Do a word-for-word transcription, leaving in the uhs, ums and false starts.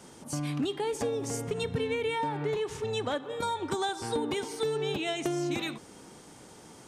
Неказист, неприверядлив, ни в одном глазу безумия серебро.